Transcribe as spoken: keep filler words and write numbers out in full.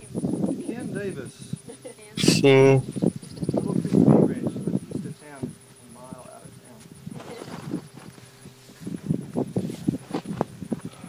Ken Davis. She. Little Creek Ranch, east of town, a mile out of town.